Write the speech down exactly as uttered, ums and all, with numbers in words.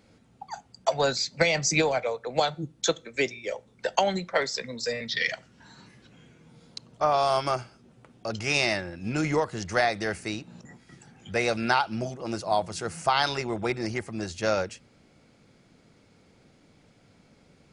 was Ramsey Orto, the one who took the video, the only person who's in jail. Um, again, New York has dragged their feet. They have not moved on this officer. Finally, we're waiting to hear from this judge.